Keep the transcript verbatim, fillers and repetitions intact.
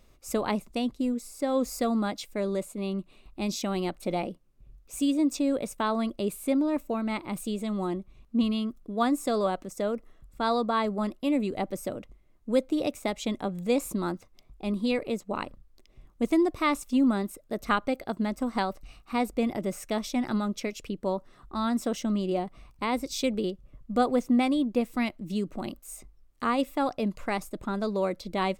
So I thank you so, so much for listening and showing up today. Season two is following a similar format as Season one, meaning one solo episode followed by one interview episode, with the exception of this month, and here is why. Within the past few months, the topic of mental health has been a discussion among church people on social media, as it should be, but with many different viewpoints. I felt impressed upon the Lord to dive